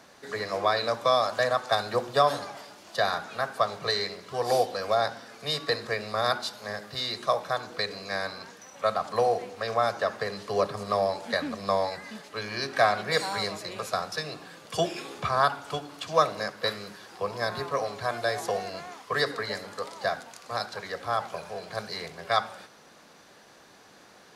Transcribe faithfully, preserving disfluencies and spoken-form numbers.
เรียงเอาไว้แล้วก็ได้รับการยกย่องจากนักฟังเพลงทั่วโลกเลยว่านี่เป็นเพลงมาร์ชนะที่เข้าขั้นเป็นงานระดับโลกไม่ว่าจะเป็นตัวทำนองแก่นทำนองหรือการเรียบเรียงเสียงประสานซึ่งทุกพาร์ททุกช่วงเนี่ยเป็นผลงานที่พระองค์ท่านได้ทรงเรียบเรียงจากพระอัจฉริยภาพของพระองค์ท่านเองนะครับ